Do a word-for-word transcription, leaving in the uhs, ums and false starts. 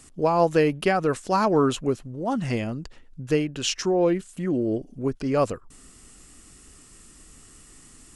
While they gather flowers with one hand, they destroy fuel with the other.